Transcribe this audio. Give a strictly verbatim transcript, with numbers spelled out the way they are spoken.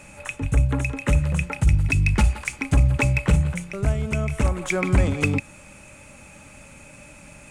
From Jamaica.